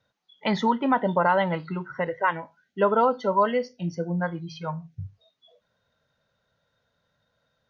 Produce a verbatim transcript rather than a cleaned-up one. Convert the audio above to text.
En su última temporada en el club jerezano logró ocho goles en Segunda División.